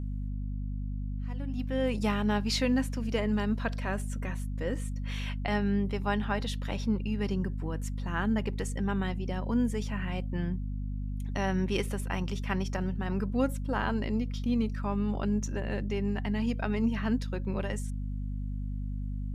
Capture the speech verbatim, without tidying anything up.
Hallo liebe Jana, wie schön, dass du wieder in meinem Podcast zu Gast bist. Ähm, wir wollen heute sprechen über den Geburtsplan. Da gibt es immer mal wieder Unsicherheiten. Ähm, wie ist das eigentlich? Kann ich dann mit meinem Geburtsplan in die Klinik kommen und äh, den einer Hebamme in die Hand drücken? Oder ist